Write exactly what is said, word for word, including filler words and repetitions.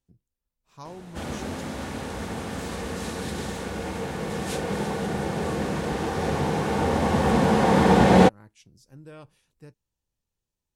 How much interactions, and there, there